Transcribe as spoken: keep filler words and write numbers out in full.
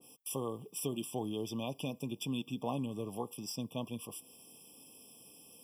for thirty-four years. I mean, I can't think of too many people I know that have worked for the same company for